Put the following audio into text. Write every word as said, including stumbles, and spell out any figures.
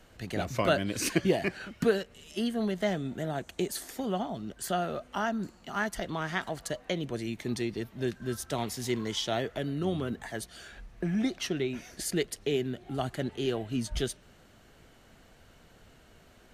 pick it like up. Five but, minutes. yeah, but even with them, they're like, it's full on. So I'm, I take my hat off to anybody who can do the, the, the dances in this show. And Norman has literally slipped in like an eel. He's just